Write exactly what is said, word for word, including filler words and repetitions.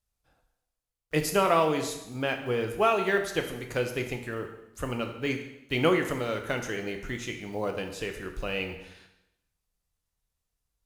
it's not always met with, well, Europe's different because they think you're from another, they, they know you're from another country and they appreciate you more than, say, if you were playing